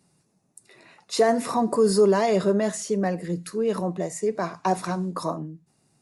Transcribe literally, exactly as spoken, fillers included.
Gianfranco Zola est remercié malgré tout et remplacé par Avram Grant.